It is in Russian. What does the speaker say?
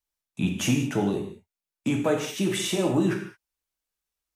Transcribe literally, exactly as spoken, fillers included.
и титулы, и почти все высшие.